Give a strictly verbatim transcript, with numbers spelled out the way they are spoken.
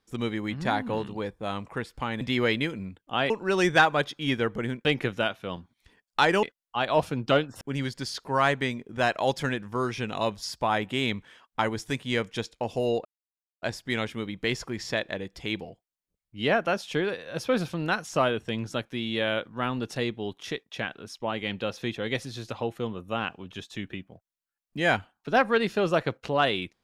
the movie we mm. tackled with um, Chris Pine and Dwayne Newton. I don't really that much either, but who think of that film? I don't. I often don't. When he was describing that alternate version of Spy Game, I was thinking of just a whole espionage movie basically set at a table. Yeah, that's true. I suppose from that side of things, like the uh, round the table chit chat that Spy Game does feature, I guess it's just a whole film of that with just two people. Yeah. But that really feels like a play.